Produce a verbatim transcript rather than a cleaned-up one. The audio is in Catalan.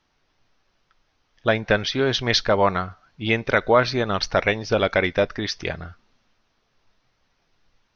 La intenció és més que bona, i entra quasi en els terrenys de la caritat cristiana.